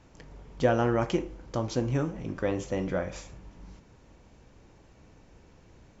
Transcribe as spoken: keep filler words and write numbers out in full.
Jalan Rakit Thomson Hill and Grandstand Drive